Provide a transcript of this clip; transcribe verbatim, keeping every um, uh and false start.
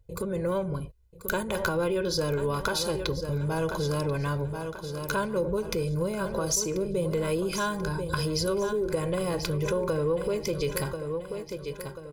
ikumi n'omwe kandi akaba ari oruzaaro rwa kashatu omu barikuzaarwa nabo kandi Obote niwe yakwasibwe ebendera y'ihanga aha izooba Uganda yatungire obugabe bw'okwetegyeka